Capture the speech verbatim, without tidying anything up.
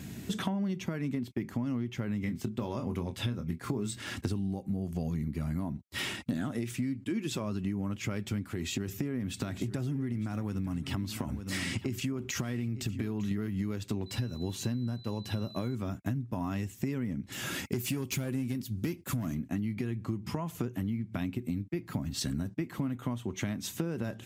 It's common when you're trading against Bitcoin or you're trading against the dollar or dollar tether because there's a lot more volume going on. Now, if you do decide that you want to trade to increase your Ethereum stack, it doesn't really matter where the money comes from. If you're trading to build your U S dollar tether, well, send that dollar tether over and buy Ethereum. If you're trading against Bitcoin and you get a good profit and you bank it in Bitcoin, send that Bitcoin across or transfer that